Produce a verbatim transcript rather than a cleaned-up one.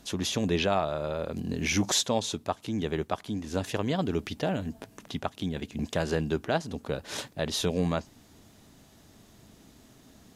solution déjà euh, jouxtant ce parking. Il y avait le parking des infirmières de l'hôpital, un petit parking avec une quinzaine de places. Donc, euh, elles seront maintenant